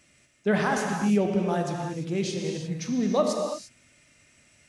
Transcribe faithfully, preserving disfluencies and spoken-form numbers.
There has to be open lines of communication, and if you truly love someone,